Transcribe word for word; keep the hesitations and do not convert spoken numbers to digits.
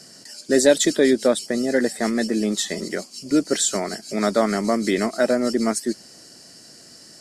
L'esercito aiutò a spegnere le fiamme dell'incendio. Due persone, una donna e un bambino, erano rimasti uccisi.